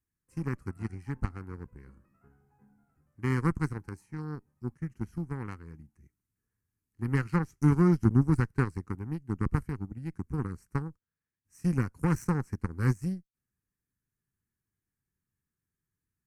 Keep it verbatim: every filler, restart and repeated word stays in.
il être dirigé par un Européen? Les représentations occultent souvent la réalité. L'émergence heureuse de nouveaux acteurs économiques ne doit pas faire oublier que pour l'instant, si la croissance est en Asie,